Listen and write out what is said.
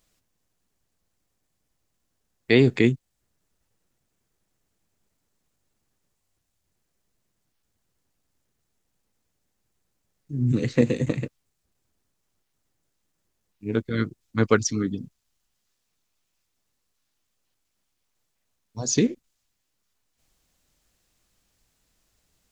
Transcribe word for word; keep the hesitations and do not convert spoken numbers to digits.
Ok, ok. Creo que me, me parece muy bien. ¿Ah, sí?